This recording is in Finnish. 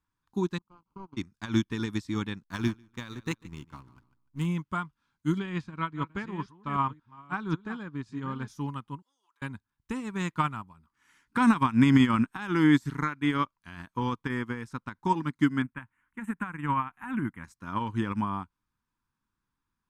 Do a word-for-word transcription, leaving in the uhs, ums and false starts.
Kuitenkaan kovin älytelevisioiden älykkäälle tekniikalle. Niinpä Yleisradio perustaa älytelevisioille suunnatun uuden T V-kanavan. Kanavan nimi on Älyisradio Ä O T V sata kolmekymmentä ja se tarjoaa älykästä ohjelmaa